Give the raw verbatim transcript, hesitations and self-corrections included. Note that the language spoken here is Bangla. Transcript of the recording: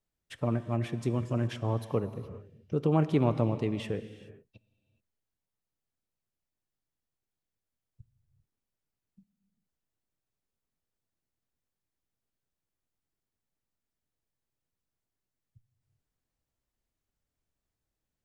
অনেক মানুষের জীবনকে অনেক সহজ করে দেয়। তো তোমার কি মতামত এই বিষয়ে?